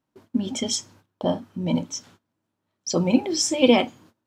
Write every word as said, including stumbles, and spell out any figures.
meters per minute. So meaning to say that